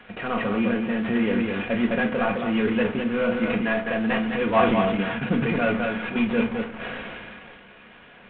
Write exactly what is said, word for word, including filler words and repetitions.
I cannot believe I'm saying to you, if you spent the last two years listening to us, you can now spend the next two watching us, because we just